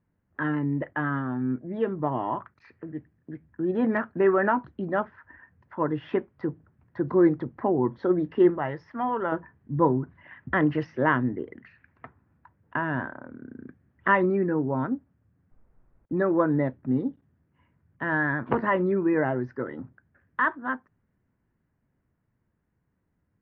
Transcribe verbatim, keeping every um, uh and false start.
and um, we embarked. We, we didn't have, they were not enough for the ship to, to go into port, so we came by a smaller boat and just landed. Um, I knew no one. No one met me, uh, but I knew where I was going. At that